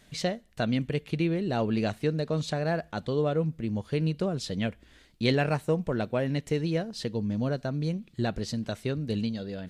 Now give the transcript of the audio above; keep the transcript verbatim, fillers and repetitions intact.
Moisés también prescribe la obligación de consagrar a todo varón primogénito al Señor, y es la razón por la cual en este día se conmemora también la presentación del Niño Dios.